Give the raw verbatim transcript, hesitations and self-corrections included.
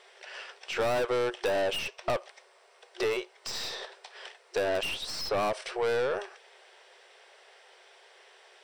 driver dash update dash software